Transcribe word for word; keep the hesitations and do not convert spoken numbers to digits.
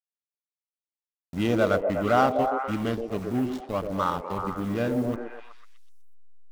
Vi era raffigurato l'immenso busto armato di Guglielmo